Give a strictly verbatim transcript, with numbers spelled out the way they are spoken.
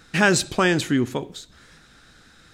has plans for you folks.